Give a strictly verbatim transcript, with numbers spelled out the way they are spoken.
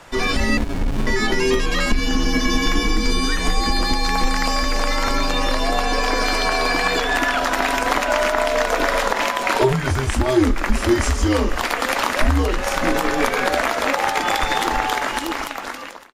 Auf Wiedersehen, Frage, bis nächstes Jahr.